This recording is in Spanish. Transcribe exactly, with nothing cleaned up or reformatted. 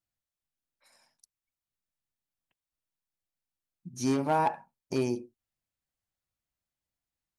Lleva, eh,